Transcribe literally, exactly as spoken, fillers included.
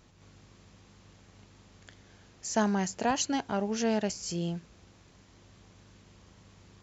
самое страшное оружие россии